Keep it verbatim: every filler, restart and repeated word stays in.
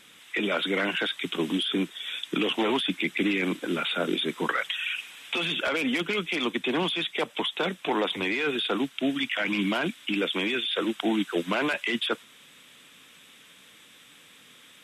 en las granjas que producen los huevos y que crían las aves de corral. Entonces, a ver, yo creo que lo que tenemos es que apostar por las medidas de salud pública animal y las medidas de salud pública humana hechas